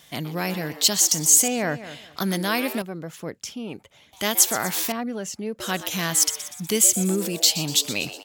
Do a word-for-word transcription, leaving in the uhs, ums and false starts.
and writer Justin Sayre on the night of November fourteenth. That's for our fabulous new podcast, This Movie Changed Me.